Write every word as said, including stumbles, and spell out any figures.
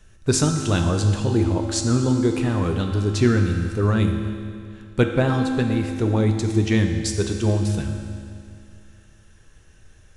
The sunflowers and hollyhocks no longer cowered under the tyranny of the rain, but bowed beneath the weight of the gems that adorned them.